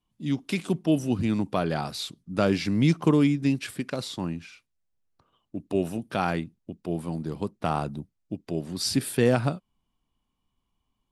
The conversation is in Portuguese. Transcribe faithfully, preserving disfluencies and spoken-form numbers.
E o que, que o povo ri no palhaço? Das microidentificações. O povo cai, o povo é um derrotado, o povo se ferra,